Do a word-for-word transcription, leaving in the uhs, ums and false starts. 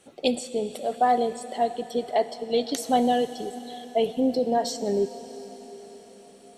Incidents of violence targeted at religious minorities by Hindu nationalists.